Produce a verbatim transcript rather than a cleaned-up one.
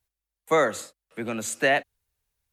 First, we're going to step